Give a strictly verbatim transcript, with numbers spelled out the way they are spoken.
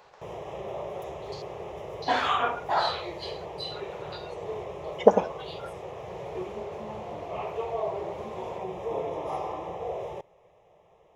Deixa eu ver.